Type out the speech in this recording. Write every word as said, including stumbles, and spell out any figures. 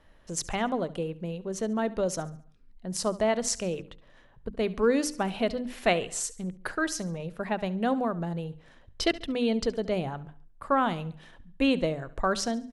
as Pamela gave me was in my bosom, and so that escaped. But they bruised my head and face, and cursing me for having no more money, tipped me into the dam, crying, "Be there, parson,